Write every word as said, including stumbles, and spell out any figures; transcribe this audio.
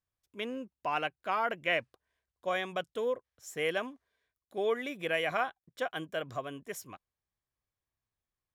अस्मिन् पालक्काड् गैप्, कोयम्बत्तूर्, सेलम्, कोळ्ळिगिरयः च अन्तर्भवन्ति स्म।